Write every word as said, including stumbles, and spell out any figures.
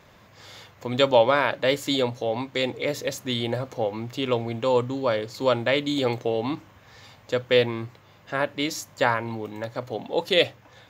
ผมจะบอกว่าไดซีของผมเป็น เอส เอส ดี นะครับผมที่ลง Windows ด้วยส่วนไดดีของผมจะเป็นฮาร์ดดิสก์จานหมุนนะครับผมโอเค